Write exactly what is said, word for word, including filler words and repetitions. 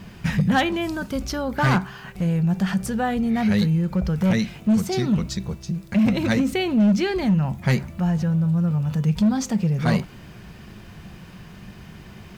来年の手帳が、はいえー、また発売になるということで、はい、にせんにじゅうねんのバージョンのものがまたできましたけれど、はい